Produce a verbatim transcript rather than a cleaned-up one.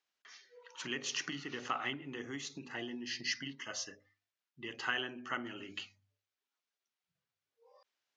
Zuletzt spielte der Verein in der höchsten thailändischen Spielklasse, der Thailand Premier League.